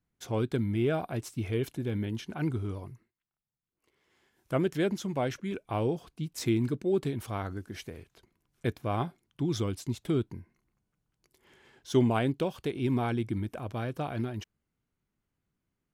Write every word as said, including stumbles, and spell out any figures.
heute mehr als die Hälfte der Menschen angehören. Damit werden zum Beispiel auch die zehn Gebote in Frage gestellt. Etwa, du sollst nicht töten. So meint doch der ehemalige Mitarbeiter einer